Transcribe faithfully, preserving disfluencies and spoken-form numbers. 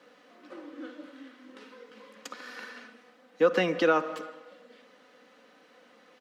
Jag tänker att